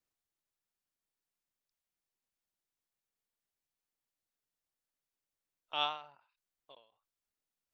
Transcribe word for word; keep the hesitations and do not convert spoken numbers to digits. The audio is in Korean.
아. 어.